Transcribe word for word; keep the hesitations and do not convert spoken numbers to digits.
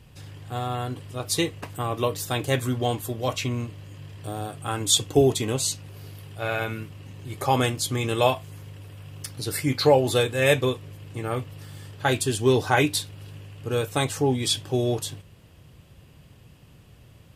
And that's it. I'd like to thank everyone for watching uh, and supporting us. Um, your comments mean a lot. There's a few trolls out there, but you know, haters will hate. But uh, thanks for all your support.